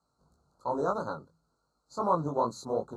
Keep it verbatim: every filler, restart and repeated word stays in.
On the other hand, someone who wants more